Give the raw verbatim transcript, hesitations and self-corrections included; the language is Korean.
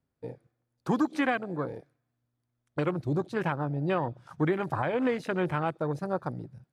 도둑질하는 거예요. 여러분, 도둑질 당하면요, 우리는 바이올레이션을 당했다고 생각합니다.